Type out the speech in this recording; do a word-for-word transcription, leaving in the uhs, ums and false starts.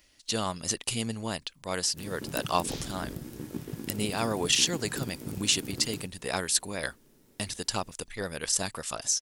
Jom, as it came and went, brought us nearer to that awful time, and the hour was surely coming when we should be taken to the outer square, and to the top of the pyramid of sacrifice.